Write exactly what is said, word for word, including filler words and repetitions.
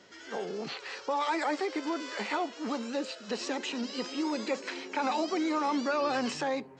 Oh, well, I, I think it would help with this deception if you would just kind of open your umbrella and say,